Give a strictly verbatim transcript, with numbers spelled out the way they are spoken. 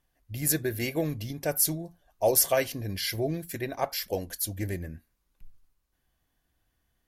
Diese Bewegung dient dazu, ausreichenden Schwung für den Absprung zu gewinnen.